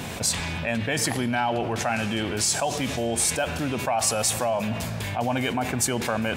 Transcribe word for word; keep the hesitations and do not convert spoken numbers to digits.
And basically now what we're trying to do is help people step through the process from, I want to get my concealed permit